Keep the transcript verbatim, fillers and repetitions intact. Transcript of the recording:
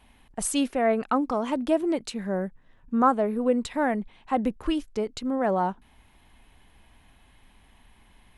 A seafaring uncle had given it to her mother, who in turn had bequeathed it to Marilla.